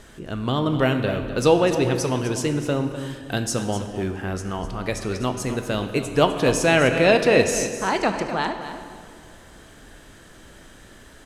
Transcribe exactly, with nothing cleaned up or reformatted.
And Marlon Brando. As always, we have someone who has seen the film and someone who has not. Our guest who has not seen the film, it's Doctor Sarah Curtis. Hi, Doctor Platt.